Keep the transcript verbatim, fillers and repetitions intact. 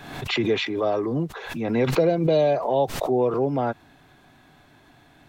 egységesé válunk ilyen értelemben, akkor Román